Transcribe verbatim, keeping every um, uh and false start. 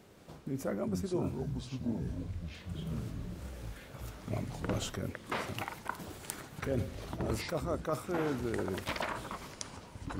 נמצא גם בסידור. גם בחורש, כן. כן, אז ככה, כך זה...